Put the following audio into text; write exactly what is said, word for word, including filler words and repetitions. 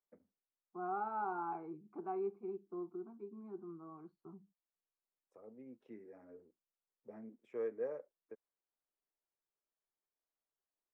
Vay, bu kadar yetenekli olduğunu bilmiyordum doğrusu. Tabii ki yani ben şöyle